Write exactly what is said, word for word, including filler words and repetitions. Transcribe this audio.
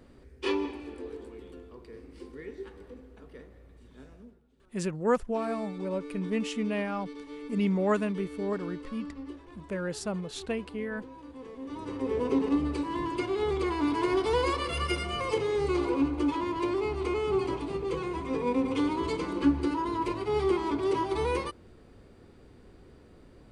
Okay, really? Okay, I don't know. Is it worthwhile? Will it convince you now any more than before to repeat that there is some mistake here?